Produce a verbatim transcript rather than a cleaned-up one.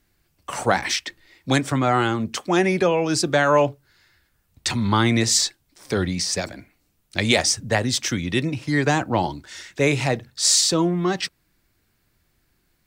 crashed. Went from around twenty dollars a barrel to minus thirty-seven. Now, yes, that is true. You didn't hear that wrong. They had so much